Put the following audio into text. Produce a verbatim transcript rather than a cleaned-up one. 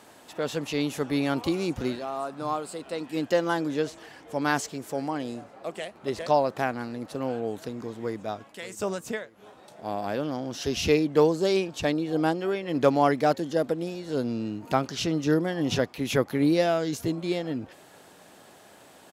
Express some change for being on T V, please. Uh, know how to say thank you in ten languages from asking for money. Okay. They okay. call it panhandling. It's an old, old thing, goes way back. Okay, so let's hear it. Uh, I don't know. Shei doze, Chinese and Mandarin, and domo arigato Japanese, and Dankeschön German, and Shakriya East Indian, and